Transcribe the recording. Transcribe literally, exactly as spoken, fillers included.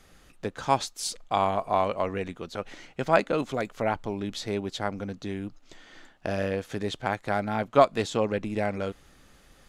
the costs are, are, are really good. So if I go for like for Apple Loops here, which I'm going to do uh, for this pack, and I've got this already downloaded.